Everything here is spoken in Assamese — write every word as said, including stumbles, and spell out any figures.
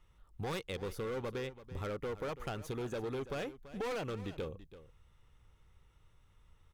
মই এবছৰৰ বাবে ভাৰতৰ পৰা ফ্ৰান্সলৈ যাবলৈ পাই বৰ আনন্দিত।